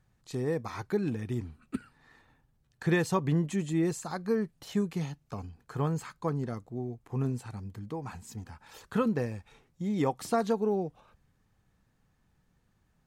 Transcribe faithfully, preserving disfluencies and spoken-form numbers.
제에 막을 내린, 그래서 민주주의에 싹을 틔우게 했던 그런 사건이라고 보는 사람들도 많습니다. 그런데 이 역사적으로